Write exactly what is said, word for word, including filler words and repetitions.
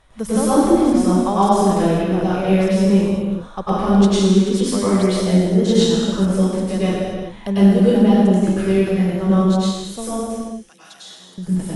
The Sultan himself also died without heirs to name, upon which religious orders and militia consulted together, and the good man was declared and acknowledged Sultan.